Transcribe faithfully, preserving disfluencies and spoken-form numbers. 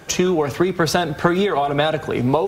two or three percent per year automatically. Most